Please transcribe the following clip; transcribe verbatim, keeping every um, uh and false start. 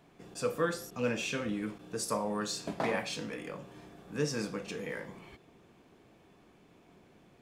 So first, I'm going to show you the Star Wars reaction video. This is what you're hearing.